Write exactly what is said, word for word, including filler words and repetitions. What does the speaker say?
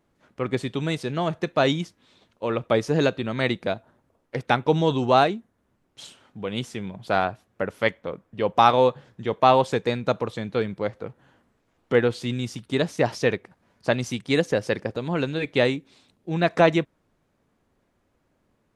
Porque si tú me dices, no, este país o los países de Latinoamérica están como Dubái, buenísimo, o sea, perfecto. Yo pago, yo pago setenta por ciento de impuestos. Pero si ni siquiera se acerca, o sea, ni siquiera se acerca. Estamos hablando de que hay una calle